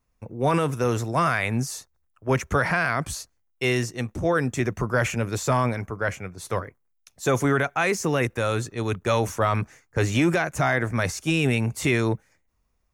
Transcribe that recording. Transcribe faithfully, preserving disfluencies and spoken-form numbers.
one of those lines, which perhaps is important to the progression of the song and progression of the story. So if we were to isolate those, it would go from, because you got tired of my scheming, to